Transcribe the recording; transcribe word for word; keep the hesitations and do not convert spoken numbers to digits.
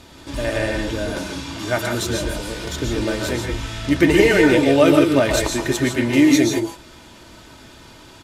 and uh, you have to listen to it. It's going to be amazing. You've been hearing it all over the place because we've been using